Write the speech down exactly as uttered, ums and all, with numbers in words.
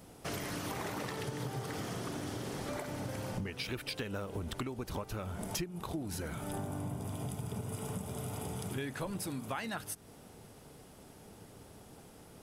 Mit Schriftsteller und Globetrotter Tim Kruse. Willkommen zum Weihnachts...